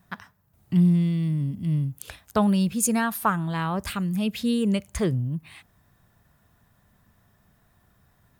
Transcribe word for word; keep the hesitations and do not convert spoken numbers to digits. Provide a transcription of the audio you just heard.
อืมอืมตรงนี้พี่จีน่าฟังแล้วทำให้พี่นึกถึง